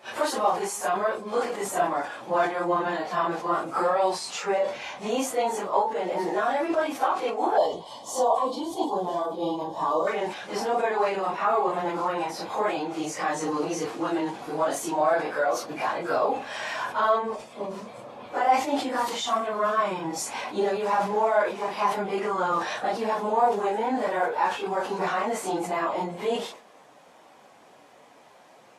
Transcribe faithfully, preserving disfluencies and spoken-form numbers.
First of all, this summer, look at this summer. Wonder Woman, Atomic Blonde, Girls Trip. These things have opened, and not everybody thought they would. So I do think women are being empowered, and there's no better way to empower women than going and supporting these kinds of movies. If women, if we want to see more of it, girls, we gotta go. Um, But I think you got the Shonda Rhimes, you know, you have more, you have Catherine Bigelow, like you have more women that are actually working behind the scenes now, and big